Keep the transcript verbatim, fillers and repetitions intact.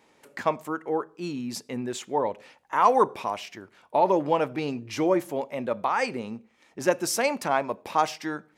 comfort or ease in this world. Our posture, although one of being joyful and abiding, is at the same time a posture